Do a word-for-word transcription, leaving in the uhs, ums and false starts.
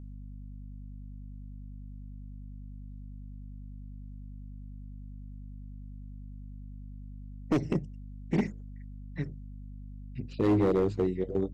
सही कह रहे हो, सही कह रहे हो।